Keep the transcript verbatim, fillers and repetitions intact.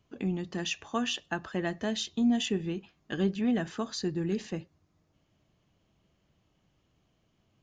Une tâche proche après la tâche inachevée réduit la force de l'effet.